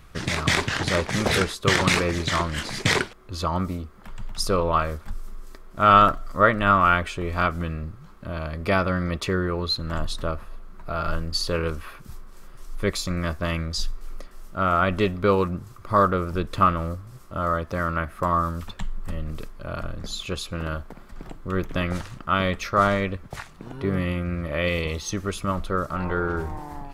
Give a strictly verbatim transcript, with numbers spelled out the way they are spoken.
right now, because I think there's still one baby zombie, zombie still alive. Uh, right now, I actually have been uh, gathering materials and that stuff uh, instead of fixing the things. Uh, I did build part of the tunnel uh, right there, and I farmed, and uh, it's just been a weird thing. I tried doing a super smelter under